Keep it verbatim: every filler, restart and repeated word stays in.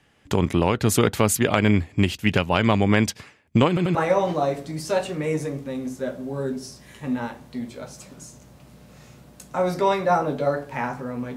Und Leute so etwas wie einen Nicht-Wieder-Weimar-Moment. Neun In my own life do such amazing things that words cannot do justice. I was going down a dark path around my